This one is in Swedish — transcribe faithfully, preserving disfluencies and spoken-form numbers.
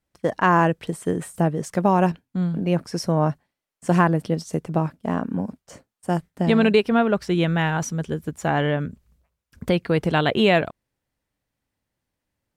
vi är precis där vi ska vara. Mm. Det är också så, så härligt att luta sig tillbaka mot. Så att, ja, men och det kan man väl också ge med som ett litet så här takeaway till alla er.